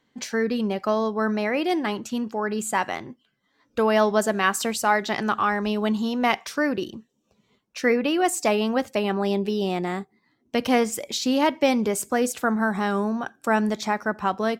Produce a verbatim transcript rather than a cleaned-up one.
Trudy Nichol were married in nineteen forty-seven. Doyle was a master sergeant in the Army when he met Trudy. Trudy was staying with family in Vienna because she had been displaced from her home from the Czech Republic